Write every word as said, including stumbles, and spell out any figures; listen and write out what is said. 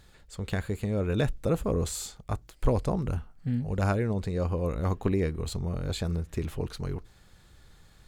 som kanske kan göra det lättare för oss att prata om det. Mm. Och det här är ju någonting jag har, jag har kollegor som har, jag känner till folk som har gjort.